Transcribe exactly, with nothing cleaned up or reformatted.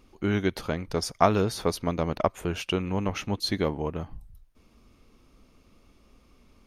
Öl getränkt, dass alles, was man damit abwischte, nur noch schmutziger wurde.